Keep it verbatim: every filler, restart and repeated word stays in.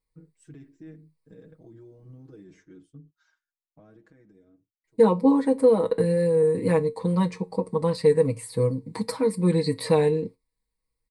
Sürekli e, o yoğunluğu da yaşıyorsun. Harikaydı ya. Çok Ya bu arada e, yani konudan çok kopmadan şey demek istiyorum. Bu tarz böyle ritüel